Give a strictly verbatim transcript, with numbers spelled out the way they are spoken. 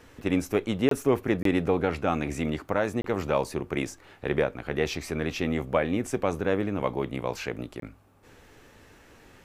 Материнство и детство в преддверии долгожданных зимних праздников ждал сюрприз. Ребят, находящихся на лечении в больнице, поздравили новогодние волшебники.